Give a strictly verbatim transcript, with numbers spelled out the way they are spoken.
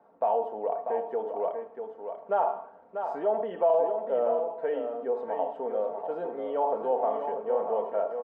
包出来，可以丢出来，可以丢出来。那那使用币包呃可以有什么好处呢？就是你有很多方选，有很多 class，